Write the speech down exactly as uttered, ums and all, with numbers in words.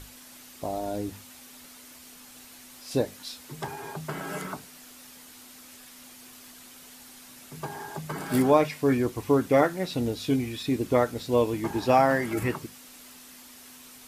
five, six. You watch for your preferred darkness, and as soon as you see the darkness level you desire, you hit the